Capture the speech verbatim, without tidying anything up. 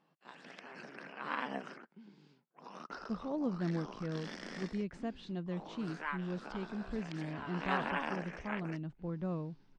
The whole of them were killed, with the exception of their chief, who was taken prisoner and brought before the Parliament of Bordeaux,